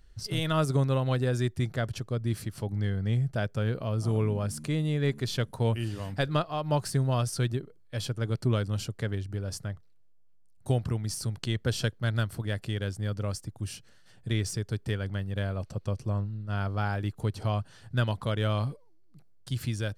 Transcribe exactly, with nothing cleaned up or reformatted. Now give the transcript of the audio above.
Én azt gondolom, hogy ez itt inkább csak a diffi fog nőni, tehát az olló az kényélik, és akkor hát a maximum az, hogy esetleg a tulajdonosok kevésbé lesznek kompromisszum képesek, mert nem fogják érezni a drasztikus részét, hogy tényleg mennyire eladhatatlanná válik, hogyha nem akarja kifizetni